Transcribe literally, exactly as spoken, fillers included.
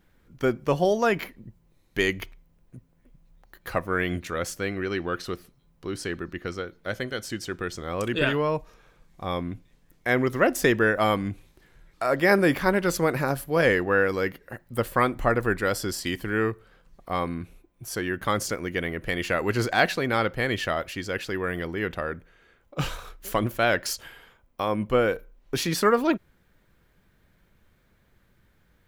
The the whole like big covering dress thing really works with Blue Saber because I, I think that suits her personality pretty yeah. well. Um, and with Red Saber, um, again, they kind of just went halfway where like the front part of her dress is see-through. Um, so you're constantly getting a panty shot, which is actually not a panty shot. She's actually wearing a leotard. Fun facts. Um, but she sort of like